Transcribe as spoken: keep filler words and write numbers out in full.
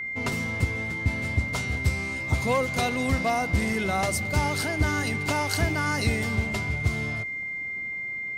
הכל כלול בדיל, אז פקח עיניים, פקח עיניים.